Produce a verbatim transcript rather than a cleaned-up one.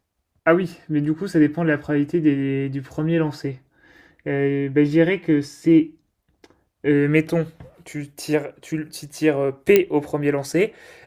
Ah oui, mais du coup, ça dépend de la probabilité des- du premier lancer. Euh, ben, je dirais que c'est, euh, mettons, tu tires, tu, tu tires euh, P au premier lancer.